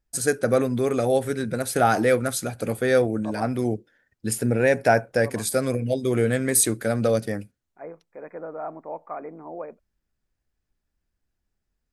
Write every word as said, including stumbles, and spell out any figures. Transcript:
ستة بالون دور لو هو فضل بنفس العقليه وبنفس الاحترافيه واللي طبعا. عنده الاستمراريه بتاعت طبعا. كريستيانو رونالدو وليونيل ميسي والكلام دوت يعني. ايوه كده كده ده متوقع عليه ان هو يبقى